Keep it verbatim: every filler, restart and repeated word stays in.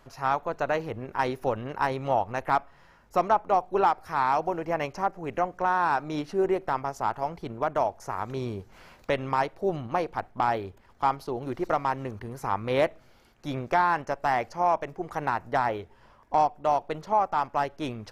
เช้าก็จะได้เห็นไอฝนไอหมอกนะครับสำหรับดอกกุหลาบขาวบนอุทยานแห่งชาติภูหินร่องกล้ามีชื่อเรียกตามภาษาท้องถิ่นว่าดอกสามีเป็นไม้พุ่มไม่ผัดใบความสูงอยู่ที่ประมาณ หนึ่งถึงสาม เมตรกิ่งก้านจะแตกช่อเป็นพุ่มขนาดใหญ่ออกดอกเป็นช่อตามปลายกิ่ง